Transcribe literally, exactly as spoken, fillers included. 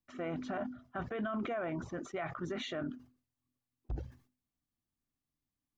Theatre have been ongoing since the acquisition.